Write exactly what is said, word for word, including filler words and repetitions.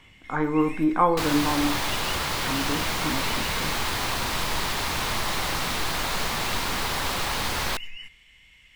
I will be our mom from this kind of people.